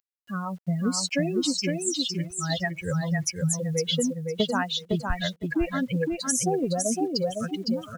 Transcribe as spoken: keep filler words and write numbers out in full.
How very strange, strange, she replied after a moment's consideration, that I should be perfectly unable to say whether he did or did not.